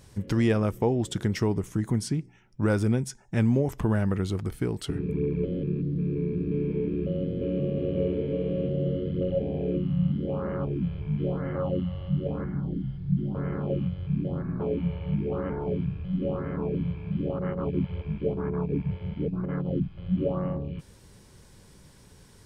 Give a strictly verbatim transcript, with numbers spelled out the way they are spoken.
and three L F Os to control the frequency, resonance, and morph parameters of the filter.